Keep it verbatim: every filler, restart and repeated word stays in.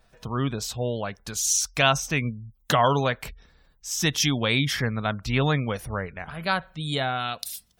through this whole like disgusting garlic situation that I'm dealing with right now. I got the uh,